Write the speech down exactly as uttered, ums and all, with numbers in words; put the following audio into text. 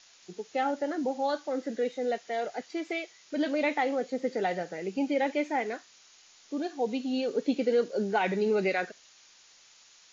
तो क्या होता है ना, बहुत कंसंट्रेशन लगता है और अच्छे से, मतलब मेरा टाइम अच्छे से चला जाता है। लेकिन तेरा कैसा है ना, तूने हॉबी की थी कि तेरे गार्डनिंग वगैरह